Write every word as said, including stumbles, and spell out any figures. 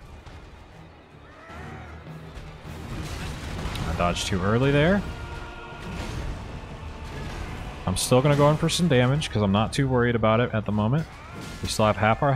I dodged too early there. I'm still going to go in for some damage because I'm not too worried about it at the moment. We still have half our